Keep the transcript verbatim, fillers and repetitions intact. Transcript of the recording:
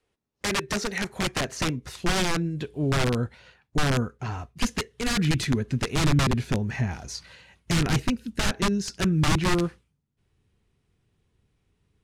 and it doesn't have quite that same planned or or uh, just the energy to it that the animated film has. And I think that that is a major